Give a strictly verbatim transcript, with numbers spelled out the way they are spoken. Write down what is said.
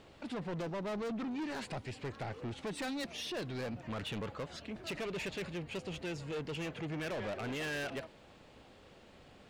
Bardzo podoba, bo drugi raz taki spektakl. Specjalnie przyszedłem. Marcin Borkowski. Ciekawe doświadczenie, chociażby przez to, że to jest wydarzenie trójwymiarowe, a nie jak